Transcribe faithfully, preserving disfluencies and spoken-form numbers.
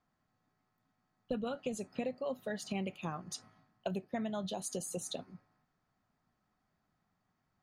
The book is a critical first-hand account of the criminal justice system.